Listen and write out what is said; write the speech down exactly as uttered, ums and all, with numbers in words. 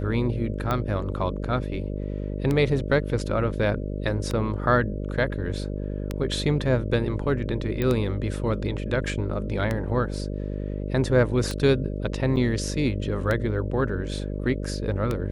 green-hued compound called coffee, and made his breakfast out of that and some hard crackers, which seemed to have been imported into Ilium before the introduction of the iron horse, and to have withstood a ten years' siege of regular boarders, Greeks and others.